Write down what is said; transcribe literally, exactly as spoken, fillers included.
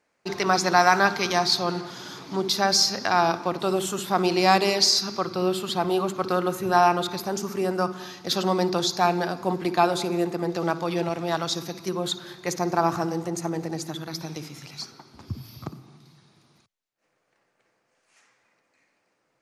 Víctimas de la DANA, que ya son muchas, uh, por todos sus familiares, por todos sus amigos, por todos los ciudadanos que están sufriendo esos momentos tan complicados y evidentemente un apoyo enorme a los efectivos que están trabajando intensamente en estas horas tan difíciles.